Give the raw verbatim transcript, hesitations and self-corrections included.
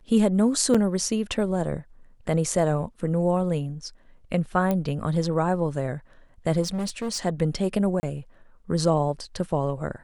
He had no sooner received her letter than he set out for New Orleans, and finding on his arrival there that his mistress had been taken away, resolved to follow her.